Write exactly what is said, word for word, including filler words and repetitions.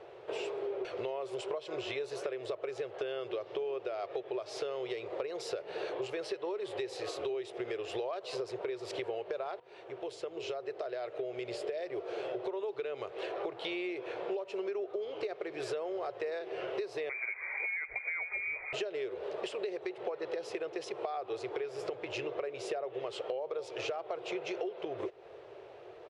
Nós, nos próximos dias, estaremos apresentando a toda a população e a imprensa os vencedores desses dois primeiros lotes, as empresas que vão operar, e possamos já detalhar com o Ministério o cronograma, porque o lote número um tem a previsão até dezembro. De janeiro. Isso, de repente, pode até ser antecipado. As empresas estão pedindo para iniciar algumas obras já a partir de outubro.